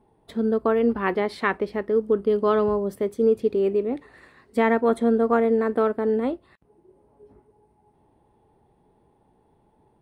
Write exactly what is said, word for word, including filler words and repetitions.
পছন্দ করেন ভাজার সাথে সাথে উপর দিয়ে গরম অবস্থায় চিনি ছিটিয়ে দিবেন। যারা পছন্দ করেন না দরকার নাই।